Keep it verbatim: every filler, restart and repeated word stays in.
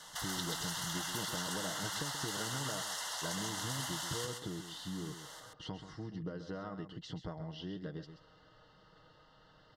il y a plein de trucs de fou. Enfin voilà, on sent que c'est vraiment la, la maison des potes euh, qui euh, s'en fout du bazar, des trucs qui sont pas rangés, de la veste.